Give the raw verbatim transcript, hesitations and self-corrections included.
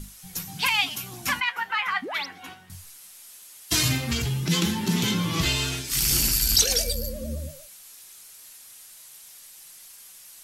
Kay, come back with my husband.